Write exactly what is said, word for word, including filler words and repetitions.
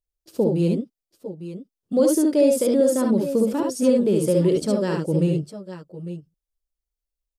Phổ biến, phổ biến. Mỗi sư kê sẽ đưa ra một phương pháp riêng để rèn luyện cho gà của mình.